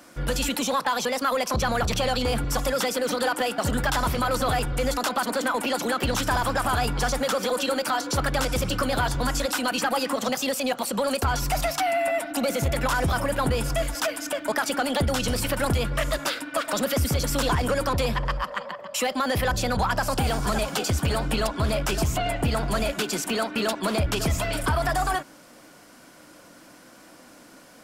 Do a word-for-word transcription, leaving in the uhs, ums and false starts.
Petit, je suis toujours en retard et je laisse ma Rolex en diamant, leur dire quelle heure il est. Sortez l'oseille, c'est le jour de la paye. Leur Zouglou Kata m'a fait mal aux oreilles. Les nœuds, je t'entends pas, je montre le chemin au pilote, je roule un pilon juste à l'avant de l'appareil. J'achète mes gosses, zéro kilométrage. Je sens qu'Internet et ses petits commérages. On m'a tiré dessus, ma vie, je la voyais courte. Je remercie le Seigneur pour ce beau long métrage. Tout baiser, c'était le plan A, le braque ou le plan B. Au quartier, comme une graine de weed, je me suis fait planter. Quand je me fais sucer, je sourire à N'Golo Kanté. Je suis avec ma meuf et la tienne, on boit à ta santé. Pilon, monnaie, bitches, pilon, pilon, monnaie, bitches. Pilon, monnaie, bitches, pilon, pilon, monnaie, bitches. Avant d'adore dans le